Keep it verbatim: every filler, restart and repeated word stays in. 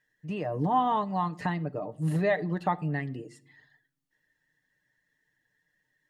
Dia, long, long time ago. Very, we're talking nineties.